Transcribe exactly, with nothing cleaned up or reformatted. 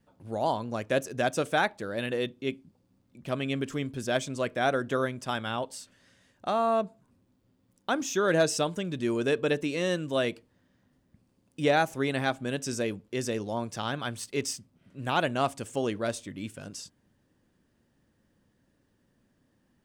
wrong. Like that's that's a factor, and it, it it coming in between possessions like that or during timeouts. Uh, I'm sure it has something to do with it, but at the end, like, yeah, three and a half minutes is a is a long time. I'm it's not enough to fully rest your defense.